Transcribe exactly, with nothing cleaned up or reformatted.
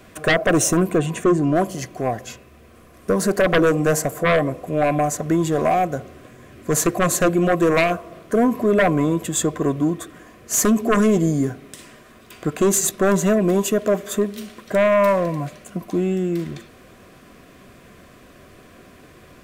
Ficar parecendo que a gente fez um monte de corte. Então, você trabalhando dessa forma, com a massa bem gelada, você consegue modelar tranquilamente o seu produto, sem correria. Porque esses pães realmente é para você calma, tranquilo.